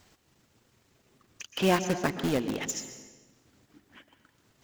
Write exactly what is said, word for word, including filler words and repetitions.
¿Qué haces aquí, Elías?